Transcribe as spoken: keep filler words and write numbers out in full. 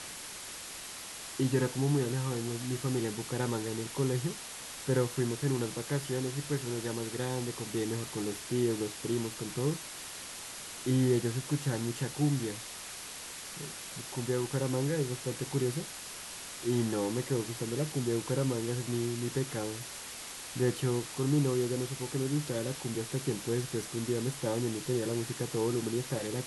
Y yo era como muy alejado de mi mi familia en Bucaramanga en el colegio, pero fuimos en unas vacaciones y pues uno ya más grande, convive mejor con los tíos, los primos, con todos. Y ellos escuchaban mucha cumbia. eh, Cumbia de Bucaramanga es bastante curioso. Y no, me quedó gustando la cumbia de Bucaramanga, ese es mi, mi pecado. De hecho, con mi novia ya no supo que me gustaba la cumbia hasta tiempo después que un día me estaba bañando y tenía la música a todo volumen y estaba en el